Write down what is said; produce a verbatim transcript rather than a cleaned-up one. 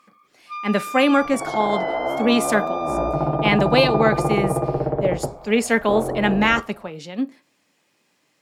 And the framework is called Three Circles. And the way it works is there's three circles in a math equation.